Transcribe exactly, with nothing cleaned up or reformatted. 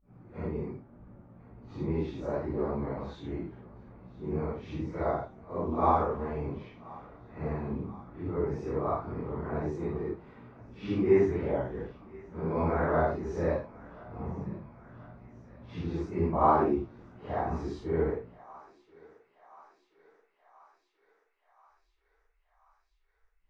I mean, to me, she's like a young Meryl Streep. You know, she's got a lot of range, and people are going to see a lot coming from her. And I just think that she is the character. From the moment I arrived at the set, um, she just embodied Katniss' spirit.